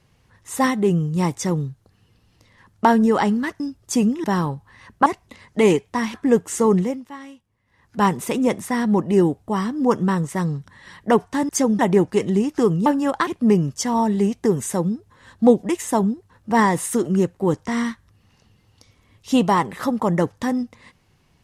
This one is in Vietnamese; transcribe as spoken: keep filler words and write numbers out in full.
gia đình nhà chồng. Bao nhiêu ánh mắt chính vào, bắt để ta ép lực dồn lên vai. Bạn sẽ nhận ra một điều quá muộn màng rằng độc thân trông là điều kiện lý tưởng, bao nhiêu áp mình cho lý tưởng sống, mục đích sống và sự nghiệp của ta. Khi bạn không còn độc thân,